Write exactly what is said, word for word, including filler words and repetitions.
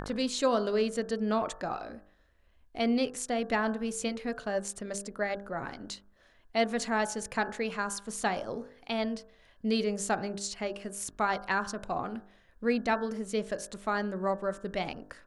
To be sure, Louisa did not go, and next day Bounderby sent her clothes to Mister Gradgrind, advertised his country house for sale, and, needing something to take his spite out upon, redoubled his efforts to find the robber of the bank.